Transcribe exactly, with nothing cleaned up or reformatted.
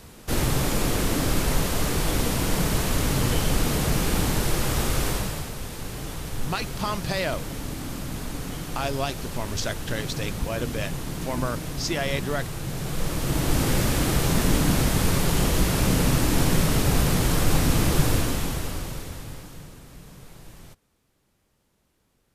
Mike Pompeo. I like the former Secretary of State quite a bit. Former C I A director.